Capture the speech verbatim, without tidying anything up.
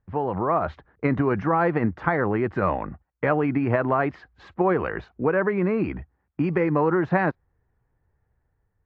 full of rust, into a drive entirely its own. L E D headlights, spoilers, whatever you need. eBay Motors has